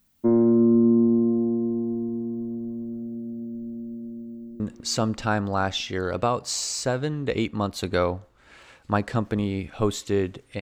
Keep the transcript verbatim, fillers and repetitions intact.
Sometime last year, about seven to eight months ago, my company hosted